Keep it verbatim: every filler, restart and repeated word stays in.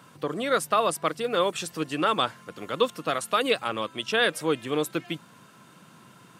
Турнира стало спортивное общество «Динамо». В этом году в Татарстане оно отмечает свой девяносто пятый